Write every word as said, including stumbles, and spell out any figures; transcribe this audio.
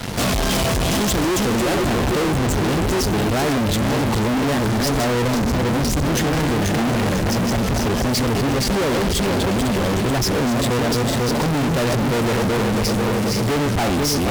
Un saludo cordial para todos los oyentes de Radio Nacional de Colombia en esta hora institucional de la representantes de la Agencia Legislativa de los Estados Unidos de las emisoras comunitarias del país.